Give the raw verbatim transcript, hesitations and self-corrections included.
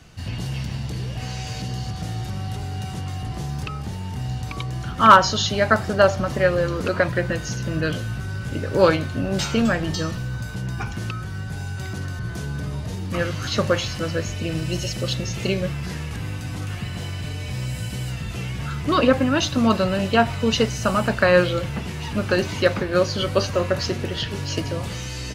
А, слушай, я как-то, да, смотрела его, конкретно этот стрим даже. Ой, не стрим, а видео. Мне уже все хочется назвать стримом. Везде сплошные стримы. Ну, я понимаю, что мода, но я, получается, сама такая же. Ну, то есть я появилась уже после того, как все перешли, все дела.